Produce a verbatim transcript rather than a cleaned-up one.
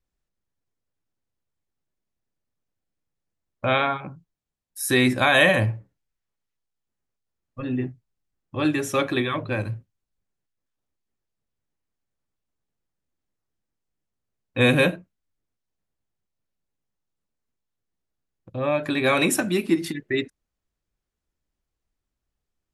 Ah, sei. Ah, é? Olha, olha só que legal, cara. Aham. Ah, que legal. Eu nem sabia que ele tinha feito.